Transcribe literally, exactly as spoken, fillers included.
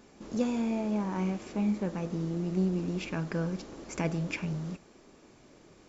ya ya ya ya I have friends whereby they really really struggle studying Chinese